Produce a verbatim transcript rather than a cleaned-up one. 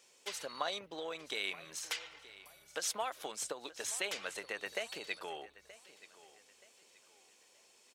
To mind-blowing games. But smartphones still look the same as they did a decade ago.